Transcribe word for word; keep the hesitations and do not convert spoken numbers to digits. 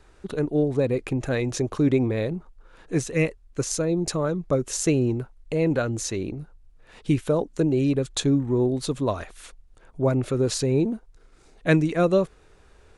and all that it contains, including man, is at the same time both seen and unseen, he felt the need of two rules of life, one for the seen and the other